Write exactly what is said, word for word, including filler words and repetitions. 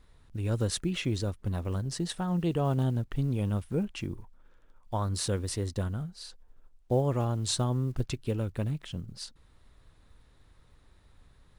The other species of benevolence is founded on an opinion of virtue, on services done us, or on some particular connections.